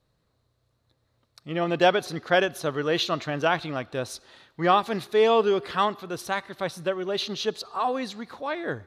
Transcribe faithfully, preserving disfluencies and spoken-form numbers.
You know, in the debits and credits of relational transacting like this, we often fail to account for the sacrifices that relationships always require.